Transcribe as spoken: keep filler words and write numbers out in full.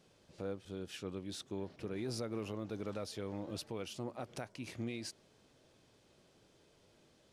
P E P w środowisku, które jest zagrożone degradacją społeczną, a takich miejsc